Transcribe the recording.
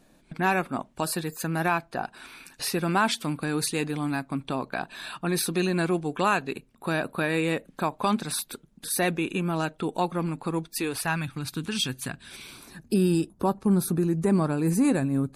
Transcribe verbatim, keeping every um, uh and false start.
Naravno, posljedicama rata, siromaštvom koje je uslijedilo nakon toga. Oni su bili na rubu gladi, koja, koja je kao kontrast sebi imala tu ogromnu korupciju samih vlastodržaca. I potpuno su bili demoralizirani u